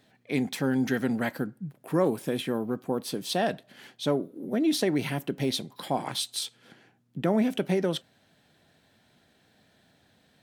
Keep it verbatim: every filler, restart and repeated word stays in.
in turn driven record growth, as your reports have said. So when you say we have to pay some costs, don't we have to pay those